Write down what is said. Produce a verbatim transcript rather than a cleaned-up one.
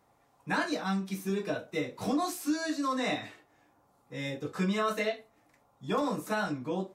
何暗記するかって、この数字のね、えっと、組み合わせ、よん、さん、ごっ